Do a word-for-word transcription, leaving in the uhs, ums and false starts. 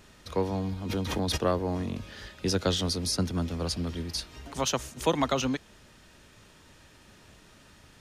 Wyjątkową, wyjątkową sprawą i, i za każdym razem z sentymentem wracam do Gliwic. Wasza forma każe